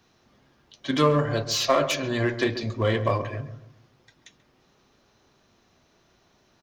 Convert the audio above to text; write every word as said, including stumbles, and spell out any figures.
Tudor had such an irritating way about him.